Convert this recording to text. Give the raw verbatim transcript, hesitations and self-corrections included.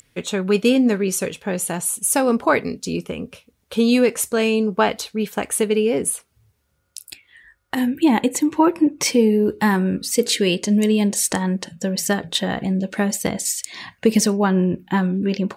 or within the research process so important, do you think? Can you explain what reflexivity is? Um, yeah, it's important to um, situate and really understand the researcher in the process because of one um, really important